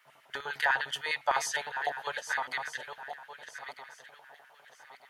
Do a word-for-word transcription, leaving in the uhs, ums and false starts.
Dual carriageway passing over the